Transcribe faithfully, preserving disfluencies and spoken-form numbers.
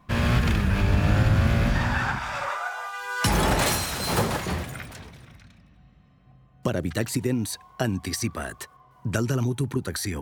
Per evitar accidents, anticipa't. Dalt de la moto, protecció.